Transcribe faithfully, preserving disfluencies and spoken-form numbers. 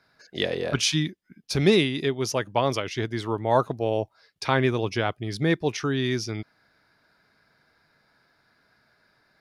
Yeah, yeah. But she, to me, it was like bonsai. She had these remarkable tiny little Japanese maple trees and